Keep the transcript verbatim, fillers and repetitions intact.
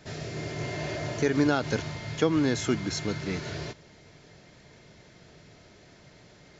терминатор темные судьбы смотреть.